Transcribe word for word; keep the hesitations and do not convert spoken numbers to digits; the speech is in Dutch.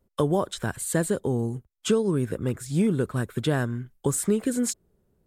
A watch that says it all, jewelry that makes you look like the gem, or sneakers and